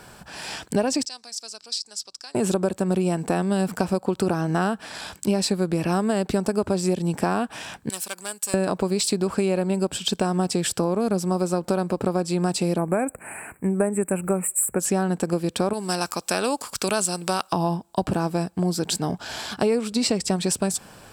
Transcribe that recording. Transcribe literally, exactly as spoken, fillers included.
Na razie chciałam Państwa zaprosić na spotkanie z Robertem Rientem w Cafe Kulturalna. Ja się wybieram. piątego października fragmenty opowieści Duchy Jeremiego przeczyta Maciej Sztur. Rozmowę z autorem poprowadzi Maciej Robert. Będzie też gość specjalny tego wieczoru, Mela Koteluk, która zadba o oprawę muzyczną. A ja już dzisiaj chciałam się z Państwem